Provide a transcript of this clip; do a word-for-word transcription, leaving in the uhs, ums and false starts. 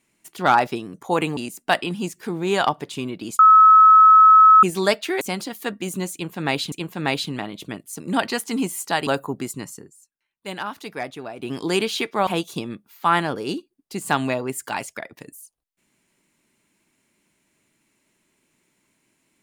thriving, Porting, but in his career opportunities. His lecturer at Centre for Business Information Information Management, so not just in his study, local businesses. Then after graduating, leadership roles take him, finally, to somewhere with skyscrapers.